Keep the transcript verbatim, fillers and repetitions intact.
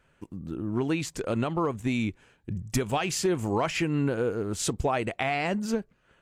released a number of the divisive Russian-supplied uh, ads